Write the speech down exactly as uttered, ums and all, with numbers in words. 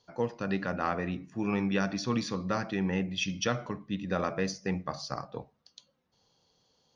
Alla raccolta dei cadaveri furono inviati solo i soldati o i medici già colpiti dalla peste in passato.